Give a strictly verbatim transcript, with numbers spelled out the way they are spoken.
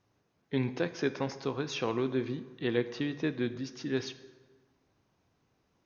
Une taxe est instaurée sur l'eau-de-vie et l'activité de distillation.